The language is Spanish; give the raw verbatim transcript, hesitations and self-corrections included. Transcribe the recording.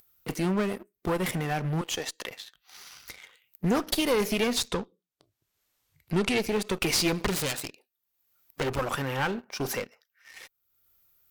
La incertidumbre puede generar mucho estrés. No quiere decir esto, no quiere decir esto que siempre sea así, pero por lo general sucede.